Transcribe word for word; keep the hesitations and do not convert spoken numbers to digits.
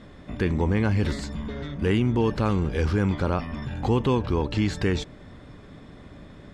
てんごメガヘルツ レインボータウン エフエム から江東区をキーステーション